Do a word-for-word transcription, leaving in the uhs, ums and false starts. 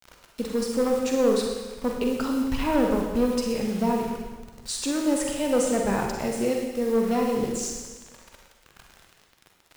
It was full of jewels of incomparable beauty and value, strewn as carelessly about as if they were valueless.